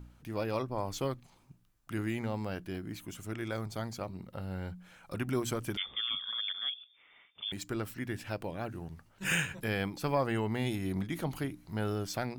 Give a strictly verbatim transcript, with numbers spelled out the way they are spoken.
De var i Aalborg, og så blev vi enige om, at øh, vi skulle selvfølgelig lave en sang sammen. Øh, og det blev så til... Vi spiller flittigt her på radioen. øh, så var vi jo med i Melodi Grand Prix med sangen